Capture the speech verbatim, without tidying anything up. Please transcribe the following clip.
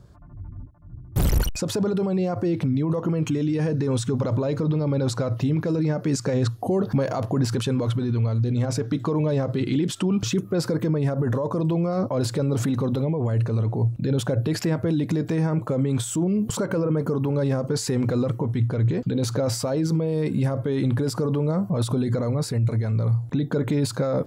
सबसे पहले तो मैंने यहाँ पे एक न्यू डॉक्यूमेंट ले लिया है, देन उसके ऊपर अप्लाई कर दूंगा। मैंने उसका थीम कलर यहाँ पे, इसका कोड मैं आपको डिस्क्रिप्शन बॉक्स में दे दूंगा। देन यहाँ से पिक करूंगा, यहाँ पे इलिप्स टूल शिफ्ट प्रेस करके मैं यहाँ पे ड्रॉ कर दूंगा और इसके अंदर फिल कर दूंगा मैं व्हाइट कलर को। देन उसका टेक्स्ट यहाँ पे लिख लेते हैं हम कमिंग सून, उसका कलर मैं कर दूंगा यहाँ पे सेम कलर को पिक करके। देन इसका साइज मैं यहाँ पे इंक्रीज कर दूंगा और इसको लेकर आऊंगा सेंटर के अंदर। क्लिक करके इसका